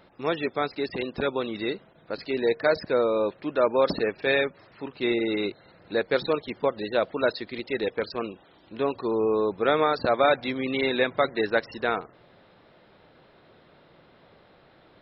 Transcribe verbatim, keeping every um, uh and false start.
Moi, je pense que c'est une très bonne idée parce que les casques, euh, tout d'abord, c'est fait pour que les personnes qui portent déjà, pour la sécurité des personnes. Donc, euh, vraiment, ça va diminuer l'impact des accidents.